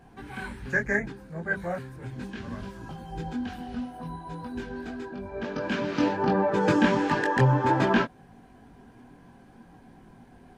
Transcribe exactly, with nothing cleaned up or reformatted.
Check-in, no paper.